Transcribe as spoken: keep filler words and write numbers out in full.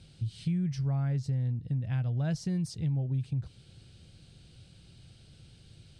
a huge rise in, in adolescence in what we can